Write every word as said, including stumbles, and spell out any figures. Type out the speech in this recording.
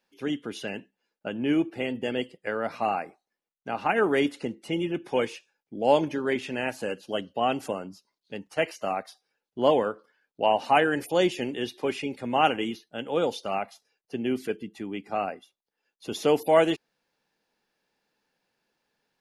three percent, a new pandemic-era high. Now, higher rates continue to push long-duration assets like bond funds and tech stocks lower, while higher inflation is pushing commodities and oil stocks to new fifty-two week highs. So, so far this